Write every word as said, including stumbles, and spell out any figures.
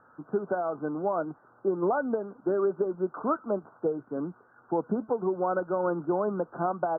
two thousand one, in London, there is a recruitment station for people who want to go and join the combat